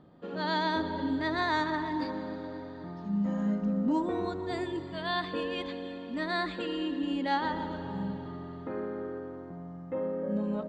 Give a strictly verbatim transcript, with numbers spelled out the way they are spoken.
Pakanan, kinalimutan kahit nahihirapan. Mga